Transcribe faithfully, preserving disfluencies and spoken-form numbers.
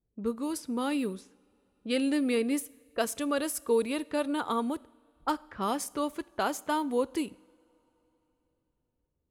بہٕ گوس مایوس ییٚلہ نہٕ میٲنس کسٹمرس کورئیر کرنہٕ آمت اکھ خاص تحفہٕ تس تام ووتُے۔